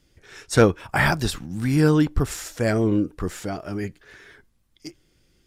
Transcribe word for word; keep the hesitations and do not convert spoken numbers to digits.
So I have this really profound, profound, I mean,